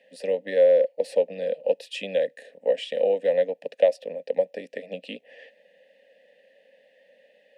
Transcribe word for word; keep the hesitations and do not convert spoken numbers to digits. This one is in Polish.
zrobię osobny odcinek właśnie ołowianego podcastu na temat tej techniki.